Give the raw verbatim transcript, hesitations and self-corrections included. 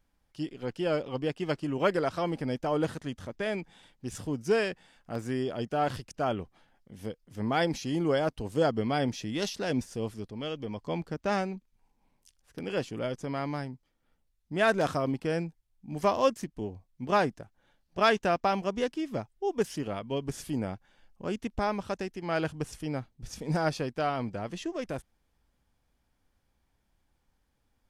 רבי עקיבא כאילו רגע לאחר מכן הייתה הולכת להתחתן בזכות זה, אז היא הייתה חיכתה לו. ו- ומים שאילו היה טובע במים שיש להם סוף, זאת אומרת במקום קטן, אז כנראה שהוא לא יוצא מהמים. מיד לאחר מכן מובא עוד סיפור, ברייתא. ברייתא, פעם רבי עקיבא, הוא בסירה, בספינה, ראיתי פעם אחת הייתי מהלך בספינה, בספינה שהייתה עמדה, ושוב הייתה